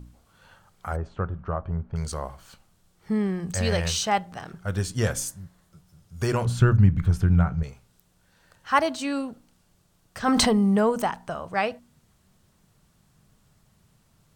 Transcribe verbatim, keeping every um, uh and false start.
I started dropping things off. Hmm. So and you like shed them. I just, yes. They don't serve me because they're not me. How did you come to know that though, right?